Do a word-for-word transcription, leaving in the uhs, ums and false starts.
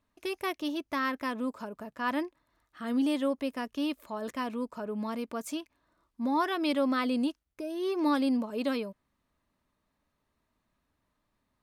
नजिकैका केही तारका रुखहरूका कारण हामीले रोपेका केही फलका रुखहरू मरेपछि म र मेरो माली निकै मलिन भइरह्यौँ।